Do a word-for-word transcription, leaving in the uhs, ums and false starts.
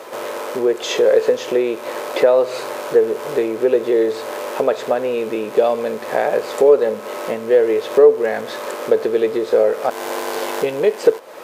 which uh, essentially tells the, the villagers how much money the government has for them in various programs, but the villagers are in midst of